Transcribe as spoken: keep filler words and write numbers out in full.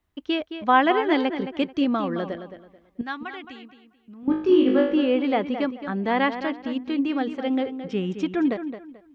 എനിക്ക് വളരെ നല്ല ക്രിക്കറ്റ് ടീമാ ഉള്ളത്. നമ്മുടെ ടീം നൂറ്റി ഇരുപത്തിയേഴിലധികം അന്താരാഷ്ട്ര ടി ട്വന്റി മത്സരങ്ങൾ ജയിച്ചിട്ടുണ്ട്.